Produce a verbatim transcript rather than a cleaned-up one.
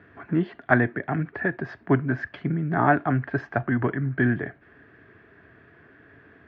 und nicht alle Beamte des Bundeskriminalamtes darüber im Bilde.